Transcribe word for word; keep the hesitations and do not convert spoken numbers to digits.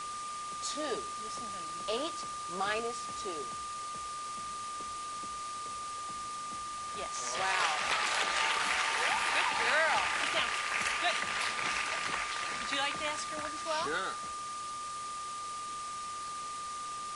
two. eight minus two. Yes. Wow. Good girl. Sit down. Good. Would you like to ask her one as well? Sure.